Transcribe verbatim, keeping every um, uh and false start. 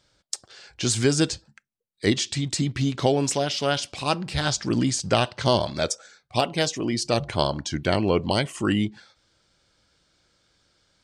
just visit http colon slash slash podcastrelease.com. That's podcastrelease dot com to download my free